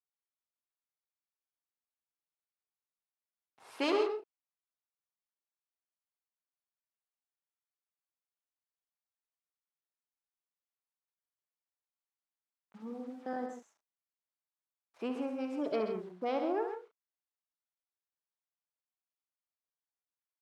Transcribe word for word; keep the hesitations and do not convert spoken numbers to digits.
¿Sí? Juntas. Sí, sí, sí, sí, ¿en serio?